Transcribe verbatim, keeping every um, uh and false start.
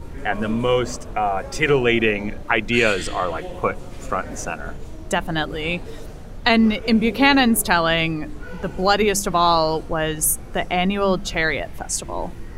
and the most uh, titillating ideas are like put front and center. Definitely. And in Buchanan's telling, the bloodiest of all was the annual Chariot Festival.